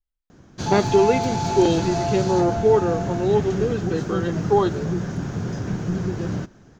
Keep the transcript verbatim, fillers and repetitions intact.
After leaving school, he became a reporter on the local newspaper in Croydon.